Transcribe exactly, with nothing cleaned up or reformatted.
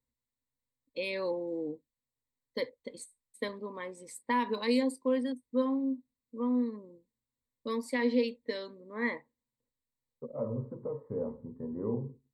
eu te- te- estando mais estável, aí as coisas vão, vão, vão se ajeitando, não é? Ah, você está certo, entendeu?